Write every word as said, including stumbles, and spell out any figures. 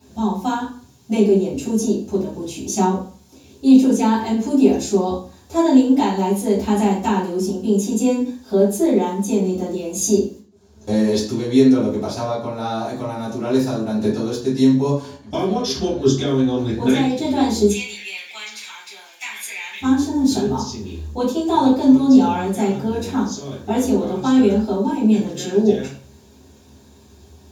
爆发，那个演出季不得不取消。艺术家 Ampudia 说，他的灵感来自他在大流行病期间和自然建立的联系。Estuve viendo lo que pasaba con la con la naturaleza durante todo este tiempo. I watched what was going on with nature. 我在这段时间里面观察着大自然发生了什么。我听到了更多鸟儿在歌唱，而且我的花园和外面的植物。